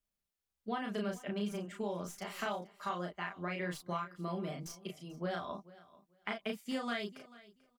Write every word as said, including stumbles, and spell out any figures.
one of the most amazing tools to help, call it that writer's block moment, if you will. I, I feel like